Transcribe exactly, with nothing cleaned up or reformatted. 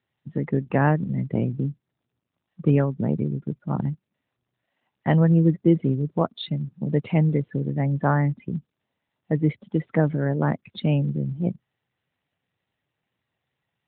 is a good gardener, Davy," the old lady would reply. And when he was busy, would watch him with a tender sort of anxiety, as if to discover a like change in him.